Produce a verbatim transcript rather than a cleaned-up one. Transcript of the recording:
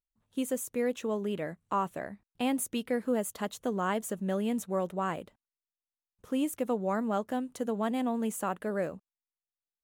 He's a spiritual leader, author, and speaker who has touched the lives of millions worldwide. Please give a warm welcome to the one and only Sadhguru.